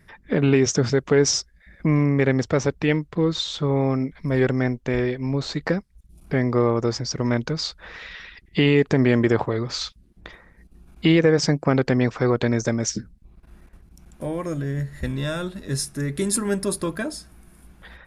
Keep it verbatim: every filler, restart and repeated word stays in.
Listo, José, pues mm, mira, mis pasatiempos son mayormente música, tengo dos instrumentos y también videojuegos. Y de vez en cuando también juego tenis de mesa. Órale, genial. Este, ¿qué instrumentos tocas?